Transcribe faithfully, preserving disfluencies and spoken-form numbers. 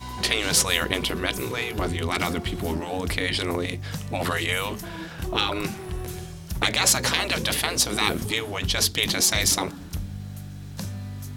continuously or intermittently, whether you let other people rule occasionally over you. Um, I guess a kind of defense of that view would just be to say something